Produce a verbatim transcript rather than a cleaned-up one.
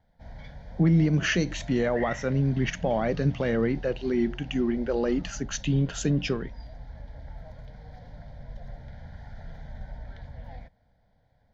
William Shakespeare was an English poet and playwright that lived during the late sixteenth century.